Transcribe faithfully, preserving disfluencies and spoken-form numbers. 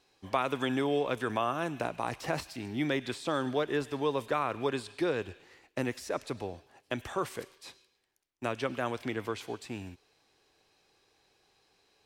by the renewal of your mind, that by testing you may discern what is the will of God, what is good and acceptable and perfect. Now jump down with me to verse fourteen.